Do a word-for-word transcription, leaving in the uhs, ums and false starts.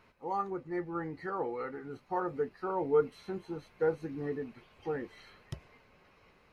Along with neighboring Carrollwood, it is part of the Carrollwood census-designated place.